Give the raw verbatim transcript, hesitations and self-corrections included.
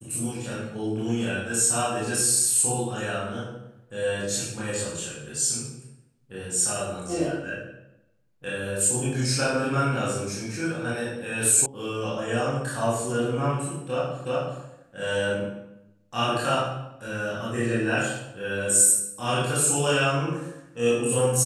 tutunurken olduğun yerde sadece sol ayağını e, çırpmaya çalışabilirsin. E, sağdan Evet. ziyade. E, solu güçlendirmen lazım çünkü hani e, sol, e, ayağın kalflarından tut da, da e, arka e, adeleler, e, arka sol ayağının e, uzantısı